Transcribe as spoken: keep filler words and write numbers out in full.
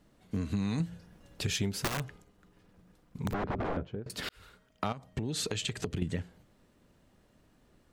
Mhm. Teším sa. Bude to dobrá česť. A plus ešte kto príde?